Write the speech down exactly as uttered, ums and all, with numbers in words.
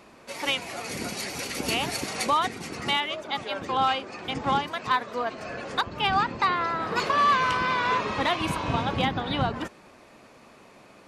Trip. Okay, both marriage and employ employment are good. Oke, okay, wata. Padahal iseng banget ya, temennya bagus.